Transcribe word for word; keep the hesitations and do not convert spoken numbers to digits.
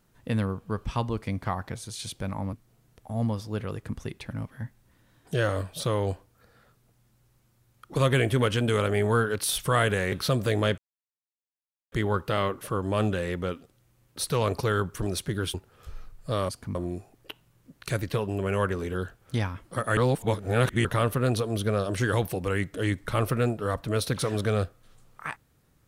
In the Republican caucus, it's just been almost, almost literally complete turnover. Yeah. So without getting too much into it, I mean, we're, it's Friday. Something might be worked out for Monday, but still unclear from the speakers. Uh, um, Kathy Tilton, the minority leader. Yeah. Are, are you well, you're not confident something's gonna? I'm sure you're hopeful, but are you are you confident or optimistic something's gonna? I,